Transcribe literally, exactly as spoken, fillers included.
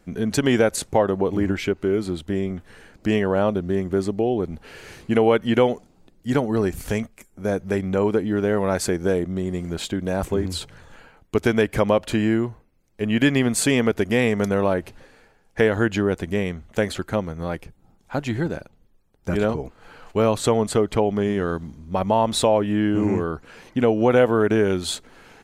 And to me, that's part of what leadership is, is being being around and being visible. And you know what? You don't you don't really think that they know that you're there. When I say they, meaning the student athletes. Mm-hmm. But then they come up to you, and you didn't even see them at the game, and they're like, hey, I heard you were at the game. Thanks for coming. They're like, how'd you hear that? That's you know? Cool. Well, so-and-so told me, or my mom saw you, mm-hmm. or, you know, whatever it is.